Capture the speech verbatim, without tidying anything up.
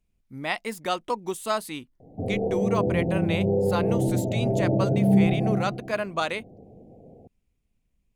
ਮੈਂ ਇਸ ਗੱਲ ਤੋਂ ਗੁੱਸਾ ਸੀ ਕਿ ਟੂਰ ਆਪਰੇਟਰ ਨੇ ਸਾਨੂੰ ਸਿਸਟੀਨ ਚੈਪਲ ਦੀ ਫੇਰੀ ਨੂੰ ਰੱਦ ਕਰਨ ਬਾਰੇ